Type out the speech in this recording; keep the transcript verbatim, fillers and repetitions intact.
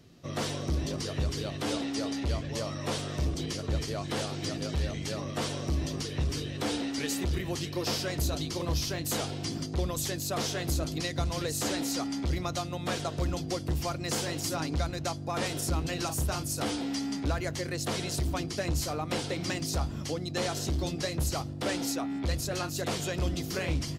Resti privo di coscienza, di conoscenza. Con senza scienza ti negano l'essenza. Prima danno merda, poi non puoi più farne senza. Inganno ed apparenza nella stanza. L'aria che respiri si fa intensa, la mente è immensa, ogni idea si condensa. Pensa, densa è l'ansia chiusa in ogni frame.